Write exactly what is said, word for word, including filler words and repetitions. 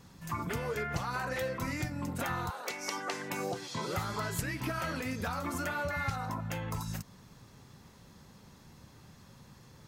Noi pare pintas, la musica li dam zrala.